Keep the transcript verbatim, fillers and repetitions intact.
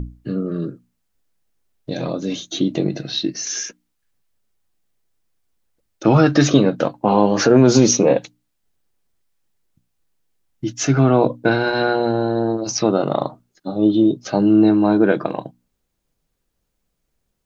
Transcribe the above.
うん。いやー、ぜひ聞いてみてほしいです。どうやって好きになった？ああー、それむずいですね。いつ頃？えー、そうだな。さん、さんねんまえぐらいかな。